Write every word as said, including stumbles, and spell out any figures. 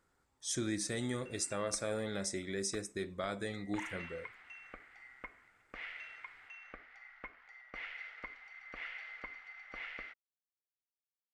Su diseño está basado en las iglesias de Baden-Württemberg.